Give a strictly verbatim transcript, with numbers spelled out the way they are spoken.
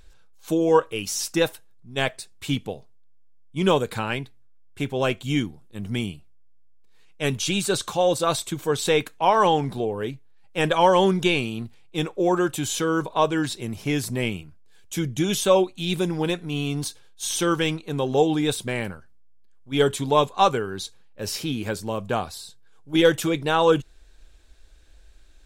for a stiff-necked people. You know the kind. People like you and me. And Jesus calls us to forsake our own glory and our own gain in order to serve others in his name, to do so even when it means serving in the lowliest manner. We are to love others as he has loved us. We are to acknowledge